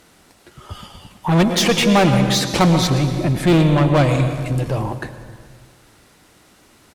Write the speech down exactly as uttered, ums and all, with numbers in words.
I went stretching my legs clumsily and feeling my way in the dark.